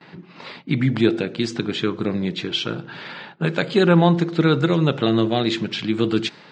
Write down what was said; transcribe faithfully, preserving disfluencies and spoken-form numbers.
i biblioteki, z tego się ogromnie cieszę. No i takie remonty, które drobne planowaliśmy, czyli wodociągi,